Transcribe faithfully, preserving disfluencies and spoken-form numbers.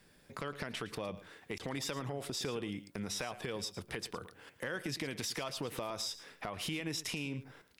Clare Country Club, a twenty-seven hole facility in the South Hills of Pittsburgh. Eric is going to discuss with us how he and his team